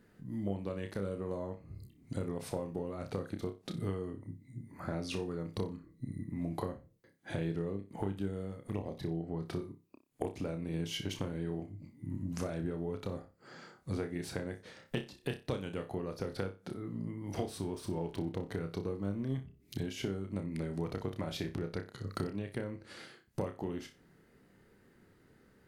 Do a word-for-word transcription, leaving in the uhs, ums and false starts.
mondanék el erről a, erről a falból átalakított ö, házról, vagy nem tudom, munkahelyről, hogy ö, rohadt jó volt ott lenni, és, és nagyon jó vibe-ja volt a, az egész helynek. Egy, egy tanya gyakorlatilag, tehát hosszú-hosszú autóúton kellett oda menni, és nem nagyon voltak ott más épületek a környéken, parkoló is